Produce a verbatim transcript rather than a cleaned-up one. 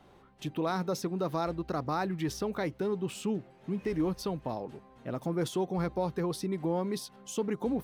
titular da segunda Vara do Trabalho de São Caetano do Sul, no interior de São Paulo. Ela conversou com o repórter Rossini Gomes sobre como